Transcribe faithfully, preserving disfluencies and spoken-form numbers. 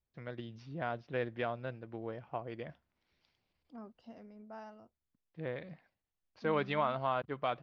什么里脊啊之类的比较嫩的部位好一点。OK，明白了。对，所以我今晚的嗯话就把